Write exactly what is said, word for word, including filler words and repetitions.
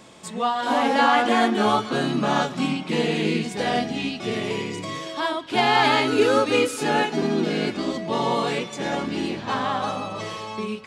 Wide-eyed and open-mouthed he gazed and he gazed. How can you be certain, little boy? Tell me how.